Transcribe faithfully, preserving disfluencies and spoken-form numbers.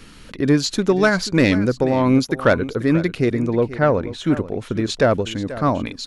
It is to the last name that belongs the credit of indicating the locality suitable for the establishing of colonies.